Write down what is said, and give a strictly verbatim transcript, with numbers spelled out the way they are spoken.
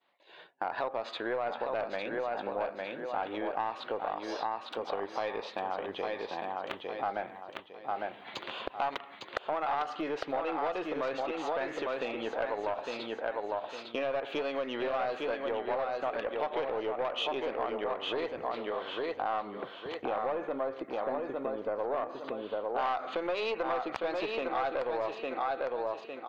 Uh, help us to realize what that means. Realize what that means. Uh, you ask of us. You ask of us. So we pray this now in Jesus' name. Amen. Amen. Um, I want to ask you this morning, what is the most expensive thing you've ever lost? You've ever lost? You know that feeling when you realize that your wallet's not in your pocket or your watch isn't on your wrist? On your wrist. Um, yeah. What is the most expensive thing you've ever lost? Uh, for me, the most expensive thing I've ever lost. Thing I've ever lost.